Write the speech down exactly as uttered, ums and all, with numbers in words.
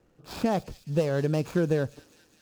check there to make sure they're